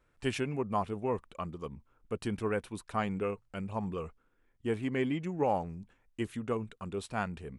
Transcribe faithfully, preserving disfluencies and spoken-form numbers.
Titian would not have worked under them, but Tintoret was kinder and humbler. Yet he may lead you wrong if you don't understand him.